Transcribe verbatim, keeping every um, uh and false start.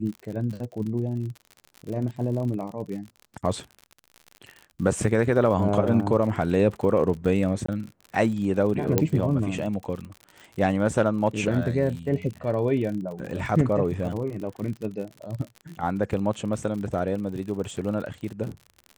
الكلام ده كله يعني لا محل له من الإعراب يعني. حصل. بس كده كده لو هنقارن ف كرة محلية بكرة أوروبية مثلا، أي دوري لا مفيش أوروبي هو مفيش مقارنة. أي مقارنة. يعني مثلا ماتش يبقى انت كده بتلحق كرويا لو الحاد كروي بتلحق فعلا. كرويا لو قارنت ده بده. اه عندك الماتش مثلا بتاع ريال مدريد وبرشلونة الأخير ده،